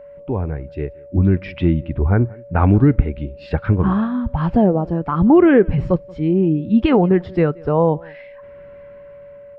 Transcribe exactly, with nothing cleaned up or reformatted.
또 하나 이제 오늘 주제이기도 한 나무를 베기 시작한 겁니다. 아, 맞아요, 맞아요. 나무를 뱄었지. 이게 오늘 주제였죠.